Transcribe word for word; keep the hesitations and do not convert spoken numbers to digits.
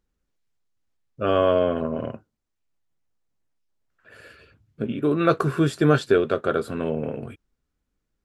ああ、いろんな工夫してましたよ。だから、その、